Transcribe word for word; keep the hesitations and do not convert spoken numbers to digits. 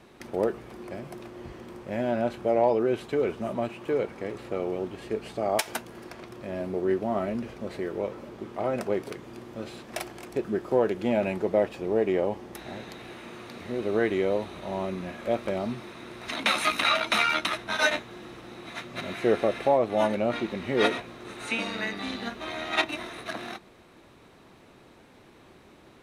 Port, okay. And that's about all there is to it. There's not much to it, okay. So we'll just hit stop and we'll rewind. Let's see here. What? Oh, wait, wait. Let's hit record again and go back to the radio. Right. Here's the radio on F M. And I'm sure if I pause long enough, you can hear it.